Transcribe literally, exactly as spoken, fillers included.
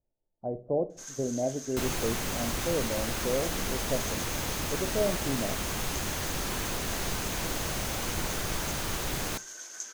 I thought they navigated based on pheromone trails or testing, but apparently not.